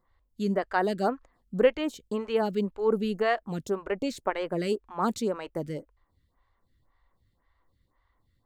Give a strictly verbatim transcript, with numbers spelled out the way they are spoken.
இந்த கலகம் பிரிட்டிஷ் இந்தியாவின் பூர்வீக மற்றும் பிரிட்டிஷ் படைகளை மாற்றியமைத்தது.